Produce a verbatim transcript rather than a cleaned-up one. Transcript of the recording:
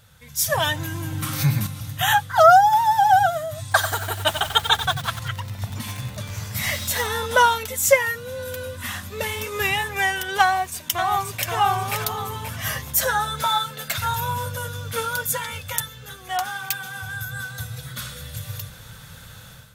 ฉันเธอมองที่ฉันไม่เหมือนเวลาที่มองเขาเธอมองดูเขานั้นรู้ใจกัน